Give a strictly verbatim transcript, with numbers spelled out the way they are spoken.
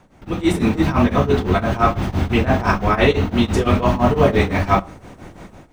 เมื่อกี้สิ่งที่ทำเนี่ยก็คือถูกแล้วนะครับมีหน้ากากไว้มีเจลแอลกอฮอล์ด้วยเลยนะครับ